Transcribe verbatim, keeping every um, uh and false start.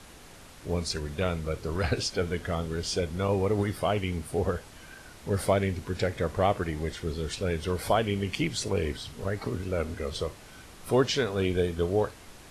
once they were done. But the rest of the Congress said, no, what are we fighting for? We're fighting to protect our property, which was our slaves. We're fighting to keep slaves. Why could we let them go? So fortunately, they, the war